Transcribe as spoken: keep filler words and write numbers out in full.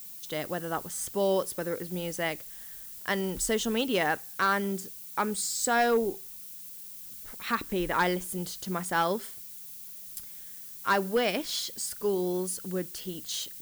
it, whether that was sports, whether it was music and social media. And I'm so happy that I listened to myself. I wish schools would teach